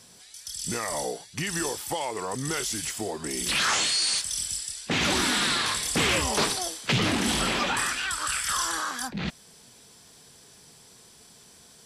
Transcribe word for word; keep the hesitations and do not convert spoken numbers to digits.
Now, give your father a message for me.